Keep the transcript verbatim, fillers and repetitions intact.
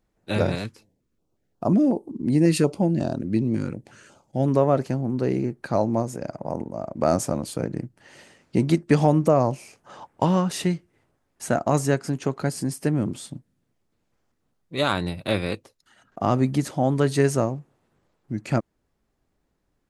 Evet. Ama o yine Japon yani bilmiyorum. Honda varken Honda'yı kalmaz ya vallahi ben sana söyleyeyim. Ya git bir Honda al. Aa şey sen az yaksın çok kaçsın istemiyor musun? Yani evet. Abi git Honda Jazz al. Mükemmel.